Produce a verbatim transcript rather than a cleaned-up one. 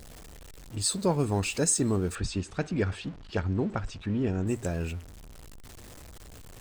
Ils sont en revanche d'assez mauvais fossiles stratigraphiques car non particuliers à un étage.